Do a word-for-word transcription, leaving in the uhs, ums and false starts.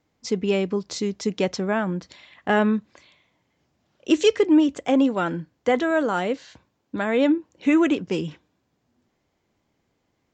to be able to to get around. Um, if you could meet anyone, dead or alive, Mariam, who would it be?